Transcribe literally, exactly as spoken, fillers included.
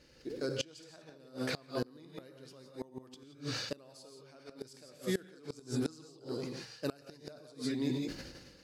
uh, just having a common enemy, right, just like World War Two, and also having this kind of fear because it was an invisible enemy. And I think that was a unique